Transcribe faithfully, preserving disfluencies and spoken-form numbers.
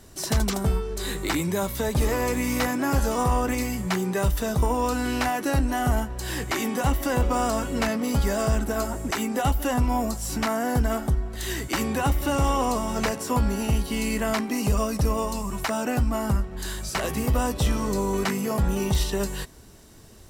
این دفعه گریه نداری، این دفعه قول نده نه، این دفعه بر نمیگردم، این دفعه مطمئنم، این دفعه حالتو میگیرم بیای دور بر من. زدی بدجوری و میشه